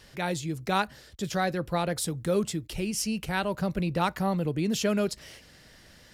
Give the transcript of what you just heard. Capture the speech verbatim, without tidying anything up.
Guys, you've got to try their products, so go to K C Cattle Company dot com. It'll be in the show notes.